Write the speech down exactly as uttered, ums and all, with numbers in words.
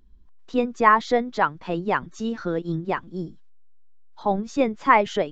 添加生长培养基和营养液。红苋菜水